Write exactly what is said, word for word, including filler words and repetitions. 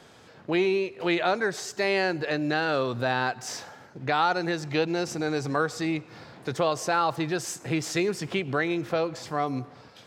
We, we understand and know that God in his goodness and in his mercy to twelve South, he just, he seems to keep bringing folks from